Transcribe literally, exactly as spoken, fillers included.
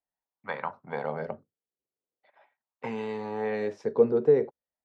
Vero, vero, vero. Ehm, secondo te